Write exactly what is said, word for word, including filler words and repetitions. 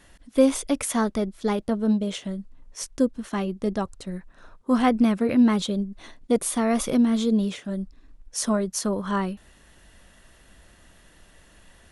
This exalted flight of ambition stupefied the doctor, who had never imagined that Sarah's imagination soared so high.